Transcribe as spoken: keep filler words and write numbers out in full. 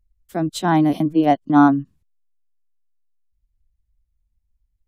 from China and Vietnam.